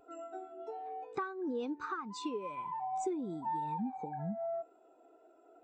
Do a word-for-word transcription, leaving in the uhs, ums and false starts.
当年盼却醉颜红。